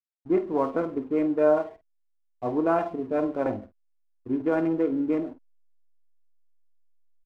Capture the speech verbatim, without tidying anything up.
This water became the Abulash return current, rejoining the Indian